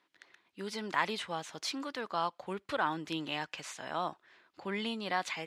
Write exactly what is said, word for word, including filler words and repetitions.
요즘 날이 좋아서 친구들과 골프 라운딩 예약했어요. 골린이라 잘